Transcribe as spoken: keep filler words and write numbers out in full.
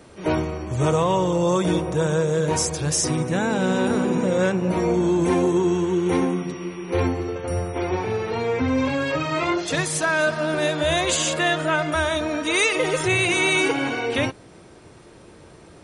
ورای دست رسیدن بود، چه سرنوشت غم انگیزی